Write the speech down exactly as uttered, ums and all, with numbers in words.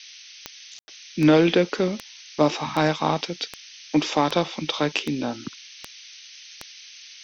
Nöldecke war verheiratet und Vater von drei Kindern.